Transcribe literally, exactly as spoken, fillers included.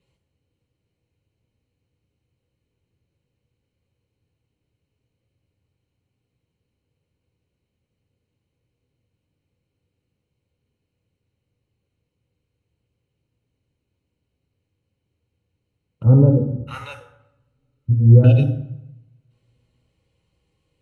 Anladım. Yani